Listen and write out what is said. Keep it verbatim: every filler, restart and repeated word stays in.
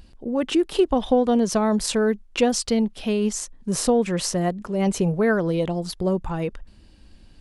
"Would you keep a hold on his arm, sir, just in case?" the soldier said, glancing warily at Ulf's blowpipe.